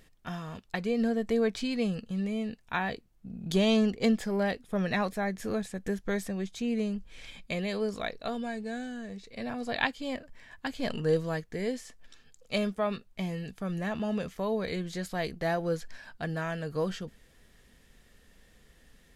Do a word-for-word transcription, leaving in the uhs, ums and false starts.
Um, I didn't know that they were cheating. And then I gained intellect from an outside source that this person was cheating. And it was like, oh my gosh. And I was like, I can't, I can't live like this. And from, and from that moment forward, it was just like, that was a non-negotiable.